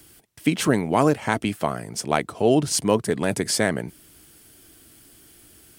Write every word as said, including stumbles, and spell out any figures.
featuring wallet-happy finds like cold smoked Atlantic salmon,